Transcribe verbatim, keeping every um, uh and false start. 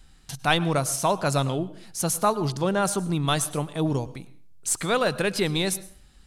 Teimuras Salkazanov sa stal už dvojnásobným majstrom Európy. Skvelé tretie miest